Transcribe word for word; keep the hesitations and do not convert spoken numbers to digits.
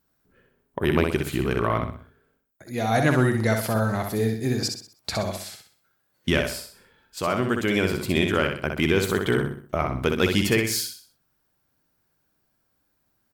Or you might get a few later on. Yeah, I never even got far enough. It, it is tough. Yes. So I remember doing it as a teenager. I, I beat it as Richter. Um, but like he takes...